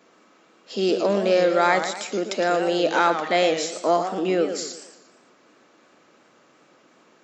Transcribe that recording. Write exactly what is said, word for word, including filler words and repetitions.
He only writes to tell me our plans of news.